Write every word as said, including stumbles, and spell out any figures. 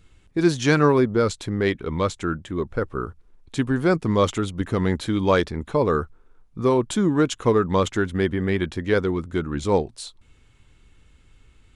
It is generally best to mate a mustard to a pepper to prevent the mustards becoming too light in color, though two rich-colored mustards may be mated together with good results.